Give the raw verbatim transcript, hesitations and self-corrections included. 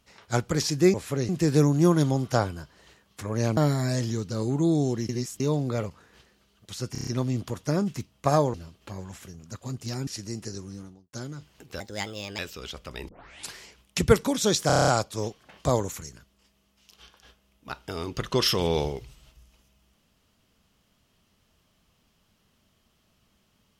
al presidente dell'Unione Montana, Floriana Elio D'Aururi, Ongaro, sono stati nomi importanti. Paolo, Paolo Freno, da quanti anni presidente dell'Unione Montana? Da due anni e mezzo esattamente. Che percorso è stato, Paolo Frena? Ma è un percorso